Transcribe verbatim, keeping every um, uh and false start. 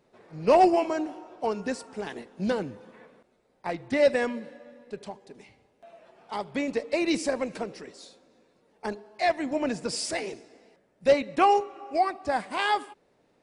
No woman on this planet, none, I dare them to talk to me. I've been to eighty-seven countries, and every woman is the same. They don't want to have